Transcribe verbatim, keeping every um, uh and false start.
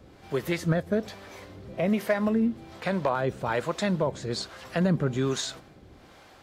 With this method, any family can buy five or ten boxes and then produce